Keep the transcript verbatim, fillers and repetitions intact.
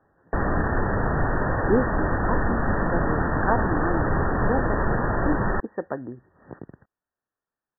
Вещи, шапки, карманы, и сапоги.